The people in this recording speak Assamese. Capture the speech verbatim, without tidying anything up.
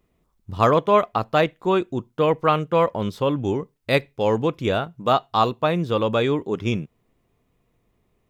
ভাৰতৰ আটাইতকৈ উত্তৰ প্ৰান্তৰ অঞ্চলবোৰ এক পৰ্বতীয়া বা আলপাইন জলবায়ুৰ অধীন।